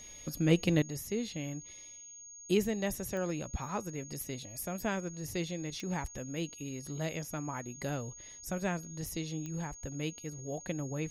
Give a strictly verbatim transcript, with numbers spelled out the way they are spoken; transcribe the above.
Making a decision isn't necessarily a positive decision. Sometimes the decision that you have to make is letting somebody go. Sometimes the decision you have to make is walking away